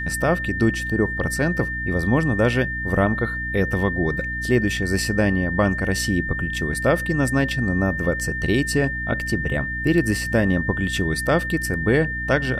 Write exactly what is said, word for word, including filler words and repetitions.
ставки до четырёх процентов и, возможно, даже в рамках этого года. Следующее заседание Банка России по ключевой ставке назначено на двадцать третье октября. Перед заседанием по ключевой ставке ЦБ также